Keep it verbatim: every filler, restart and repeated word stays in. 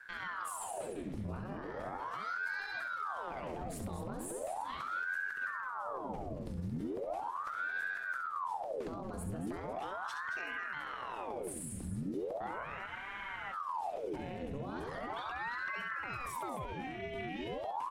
Thomas. Thomas the Fat. Edward.